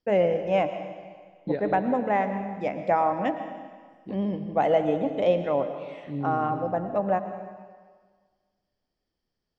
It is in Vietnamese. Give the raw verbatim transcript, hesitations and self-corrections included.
Tề nha. Một dạ. cái bánh bông lan dạng tròn á. Dạ. Ừ, vậy là dễ nhất cho em rồi. Ừ. À, một bánh bông lan